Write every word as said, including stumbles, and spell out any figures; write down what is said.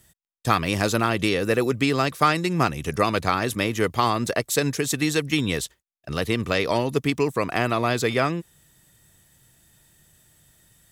Tommy has an idea that it would be like finding money to dramatize Major Pond's eccentricities of genius and let him play all the people from Analyzer Young